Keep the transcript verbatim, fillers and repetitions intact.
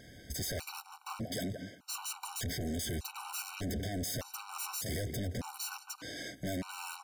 Funktioner ser inte på säkerheterna på men